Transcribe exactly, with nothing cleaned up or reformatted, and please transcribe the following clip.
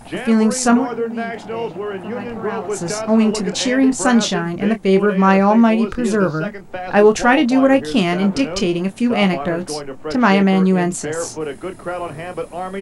feeling somewhat paralysis owing to the cheering sunshine and the favor of my almighty preserver, I will try to do what I can in dictating a few anecdotes to my amanuensis.